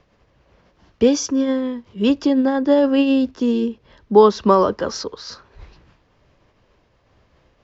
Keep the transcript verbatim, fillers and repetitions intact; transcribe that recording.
песня Вите надо выйти, босс молокосос.